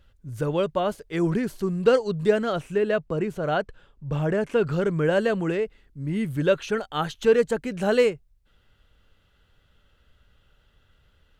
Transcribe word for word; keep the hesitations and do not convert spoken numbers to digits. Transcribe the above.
जवळपास एवढी सुंदर उद्यानं असलेल्या परिसरात भाड्याचं घर मिळाल्यामुळे मी विलक्षण आश्चर्यचकित झाले.